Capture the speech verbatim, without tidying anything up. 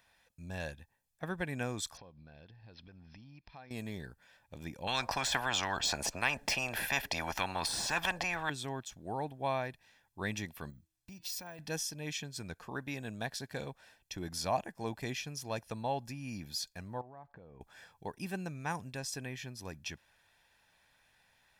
Med. Everybody knows Club Med has been the pioneer of the all-inclusive resort since nineteen fifty, with almost seventy resorts worldwide, ranging from beachside destinations in the Caribbean and Mexico to exotic locations like the Maldives and Morocco, or even the mountain destinations like Japan.